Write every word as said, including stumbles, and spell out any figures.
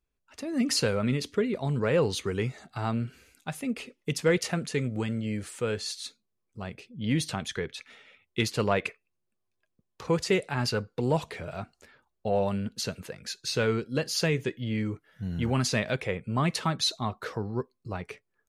I don't think so. I mean, it's pretty on rails, really. Um, I think it's very tempting when you first like use TypeScript is to like put it as a blocker on certain things. So let's say that you hmm. you want to say, okay, my types are cor- like